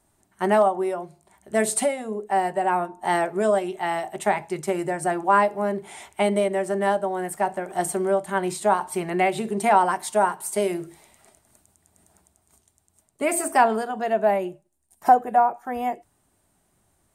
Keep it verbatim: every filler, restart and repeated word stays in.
I know I will. There's two uh, that I'm uh, really uh, attracted to. There's a white one, and then there's another one that's got the, uh, some real tiny stripes in. And as you can tell, I like stripes too. This has got a little bit of a polka dot print.